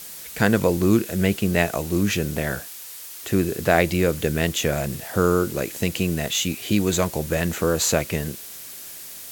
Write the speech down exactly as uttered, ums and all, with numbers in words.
kind of allude making that allusion there to the, the idea of dementia, and her like thinking that she he was Uncle Ben for a second.